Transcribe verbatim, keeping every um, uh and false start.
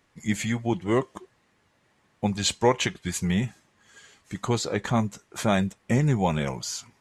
if you would work on this project with me, because I can't find anyone else